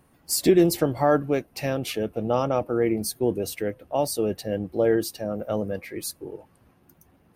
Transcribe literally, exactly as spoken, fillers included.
Students from Hardwick Township, a non-operating school district, also attend Blairstown Elementary School.